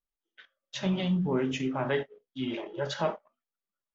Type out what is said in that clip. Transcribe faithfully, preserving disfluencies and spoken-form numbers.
菁英會主辦的二零一七